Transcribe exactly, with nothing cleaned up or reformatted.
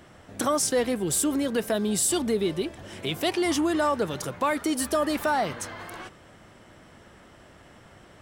Transférez vos souvenirs de famille sur D V D et faites-les jouer lors de votre party du temps des fêtes.